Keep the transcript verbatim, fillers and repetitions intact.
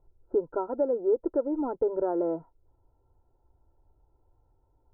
என் காதலை ஏத்துக்கவே மாட்டேங்கிறாளே.